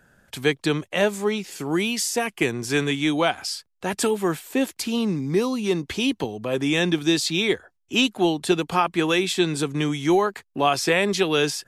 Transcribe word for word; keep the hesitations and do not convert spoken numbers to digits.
victim every three seconds in the U S. That's over fifteen million people by the end of this year, equal to the populations of New York, Los Angeles,